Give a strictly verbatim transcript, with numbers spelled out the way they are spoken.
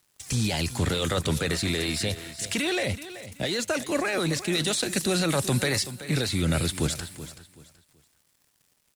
tía el correo del Ratón Pérez y le dice, escríbele, ahí está el correo, y le escribe, yo sé que tú eres el Ratón Pérez, y recibe una respuesta.